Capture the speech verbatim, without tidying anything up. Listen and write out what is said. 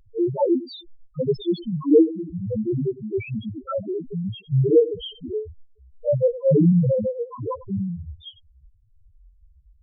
advice, and assisting greatly in the conditions of operations in their sphere, and their own and their needs.